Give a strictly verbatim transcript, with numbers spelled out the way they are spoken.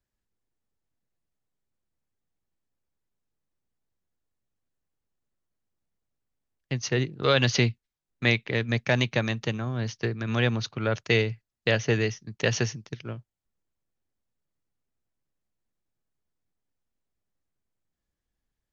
En serio, bueno, sí, me, que mecánicamente, ¿no? Este, memoria muscular te, te hace des- te hace sentirlo.